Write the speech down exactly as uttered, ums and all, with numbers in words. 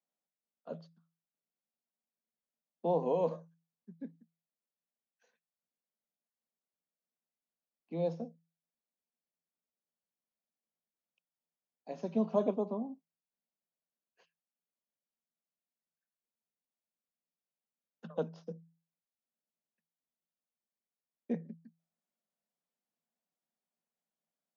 अच्छा। ओहो। क्यों ऐसा? ऐसा क्यों खा करता था वो? अच्छा।